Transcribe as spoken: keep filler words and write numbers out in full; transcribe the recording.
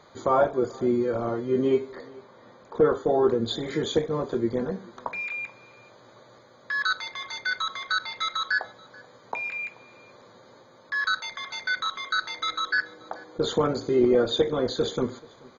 Five with the uh, unique clear forward and seizure signal at the beginning. This one's the uh, signaling system